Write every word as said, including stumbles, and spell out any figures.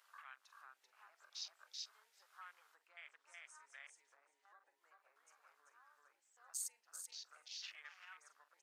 contact evidence upon the gangs, the gangs, the gangs, rubbing their heads heavily. Essentially, champions of